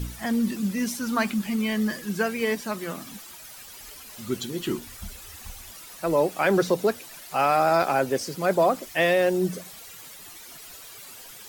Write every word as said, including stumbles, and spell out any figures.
And this is my companion, Xavier Savion. Good to meet you. Hello, I'm Bristlepflick. Uh, uh, this is my bog, and